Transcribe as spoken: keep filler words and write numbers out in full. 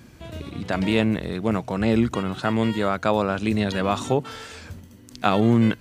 y también, eh, bueno, con él, con el Hammond, lleva a cabo las líneas de bajo, aún